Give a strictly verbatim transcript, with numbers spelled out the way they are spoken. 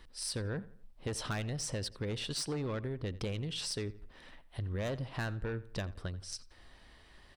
Sir, His Highness has graciously ordered a Danish soup and red Hamburg dumplings.